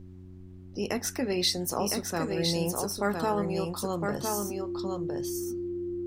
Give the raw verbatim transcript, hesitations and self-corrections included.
The excavations also the excavations found remains also of Bartholomew Columbus. Bartholomew Columbus.